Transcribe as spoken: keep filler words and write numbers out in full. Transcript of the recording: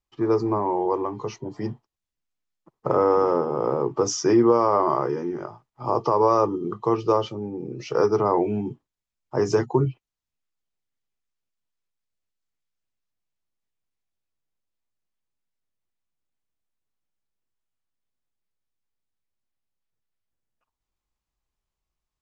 ليه لازمة ولا نقاش مفيد. آه بس ايه بقى يعني، هقطع بقى النقاش ده عشان مش قادر أقوم، عايز آكل.